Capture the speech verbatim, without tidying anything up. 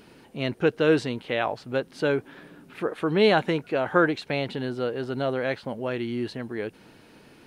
and put those in cows. But so for, for me, I think uh, herd expansion is, a, is another excellent way to use embryo.